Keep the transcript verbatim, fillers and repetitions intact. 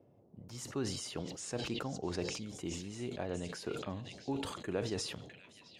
Dispositions s'appliquant aux activités visées à l'annexe un autres que l'aviation.